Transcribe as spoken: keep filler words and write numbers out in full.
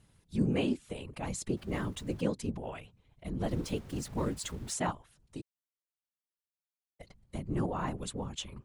You may think I speak now to the guilty boy, and let him take these words to himself, the that no eye was watching.